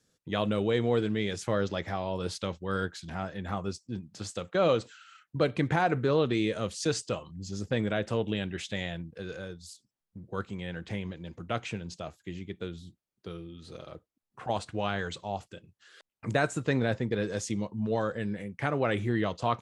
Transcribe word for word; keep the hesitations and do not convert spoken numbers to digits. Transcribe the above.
y'all know way more than me as far as like how all this stuff works and how and how this, this stuff goes. But compatibility of systems is a thing that I totally understand as, as working in entertainment and in production and stuff, because you get those those uh, crossed wires often. That's the thing that I think that I see more and, and kind of what I hear y'all talk